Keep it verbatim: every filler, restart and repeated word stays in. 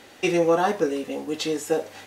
In what I believe in, which is that